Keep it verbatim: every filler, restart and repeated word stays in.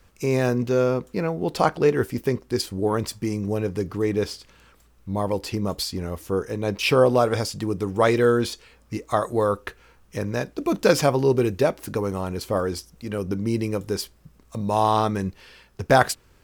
And, uh, you know, we'll talk later if you think this warrants being one of the greatest Marvel team-ups, you know, for, and I'm sure a lot of it has to do with the writers, the artwork, and that the book does have a little bit of depth going on as far as, you know, the meaning of this a mom and the back.